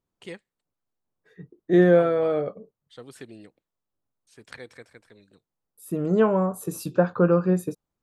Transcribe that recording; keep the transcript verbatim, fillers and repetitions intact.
OK. Et Ah waouh! heu J'avoue, c'est mignon. C'est très, très, très, très mignon. C'est mignon, hein, c'est super coloré, c'est